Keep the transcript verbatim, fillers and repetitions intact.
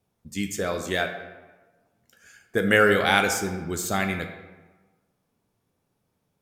details yet that Mario Addison was signing a